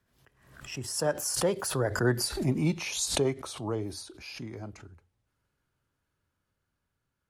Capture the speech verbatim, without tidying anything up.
She set stakes records in each stakes race she entered.